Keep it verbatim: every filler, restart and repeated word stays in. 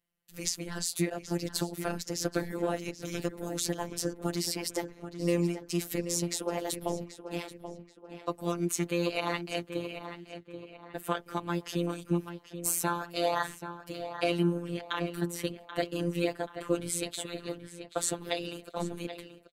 Hvis vi har styr på de to første, så behøver I ikke bruge så lang tid på de sidste, nemlig de fem seksuelle sprog. Ja. Og grunden til det er, at når folk kommer i klinikken, så er det alle mulige andre ting, der indvirker på de seksuelle, og som regel ikke omvendt.